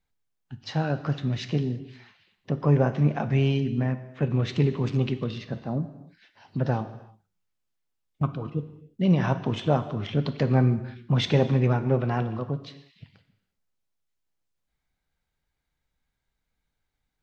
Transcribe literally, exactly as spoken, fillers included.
अच्छा, कुछ मुश्किल। तो कोई बात नहीं, अभी मैं फिर मुश्किल ही पूछने की कोशिश करता हूँ। बताओ। आप पूछो। नहीं नहीं, आप पूछ लो, आप पूछ लो, तब तक मैं मुश्किल अपने दिमाग में बना लूंगा कुछ।